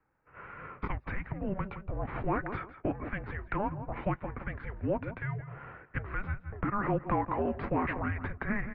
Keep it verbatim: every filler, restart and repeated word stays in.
So take a moment to reflect on the things you've done, reflect on the things you want to do, and visit betterhelp dot com slash ray today